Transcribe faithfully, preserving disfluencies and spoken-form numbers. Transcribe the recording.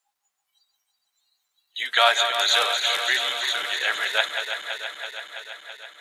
You guys in Missouri should really include every lesson.